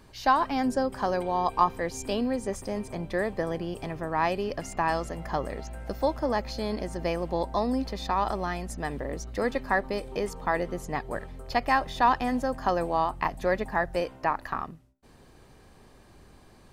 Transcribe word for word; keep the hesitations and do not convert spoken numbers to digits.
Sha Anso Color Wall offers stain resistance and durability in a variety of styles and colors. The full collection is available only to Shaw Alliance members. Georgia Carpet is part of this network. Check out Sha Anso Color Wall at georgia carpet dot com.